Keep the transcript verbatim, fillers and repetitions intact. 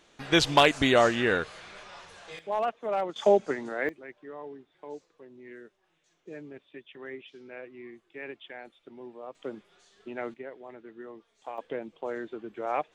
this might be our year. Well, that's what I was hoping, right? Like you always hope when you're in this situation that you get a chance to move up and, you know, get one of the real top-end players of the draft.